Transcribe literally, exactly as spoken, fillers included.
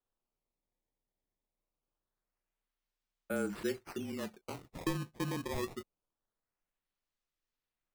Äh, sechzehnhundertfünfunddreißig.